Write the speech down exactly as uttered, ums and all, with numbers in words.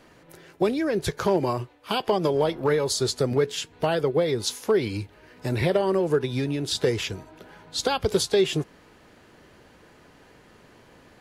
When you're in Tacoma, hop on the light rail system, which, by the way, is free, and head on over to Union Station. Stop at the station